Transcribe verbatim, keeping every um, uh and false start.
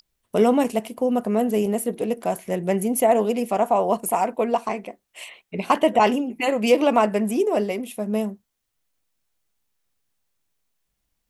ولا هم يتلككوا هم كمان زي الناس اللي بتقول لك اصل البنزين سعره غلي فرفعوا اسعار كل حاجه؟ يعني حتى التعليم سعره بيغلى مع البنزين ولا ايه؟ مش فاهماهم.